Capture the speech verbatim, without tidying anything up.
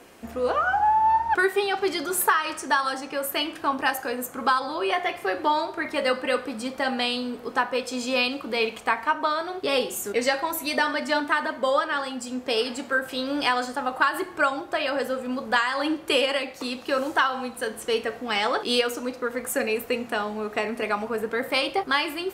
Por fim, eu pedi do site da loja que eu sempre compro as coisas pro Balu e até que foi bom, porque deu pra eu pedir também o tapete higiênico dele que tá acabando. E é isso. Eu já consegui dar uma adiantada boa na landing page. Por fim, ela já tava quase pronta e eu resolvi mudar ela inteira aqui, porque eu não tava muito satisfeita com ela. E eu sou muito perfeccionista, então eu quero entregar uma coisa perfeita. Mas enfim,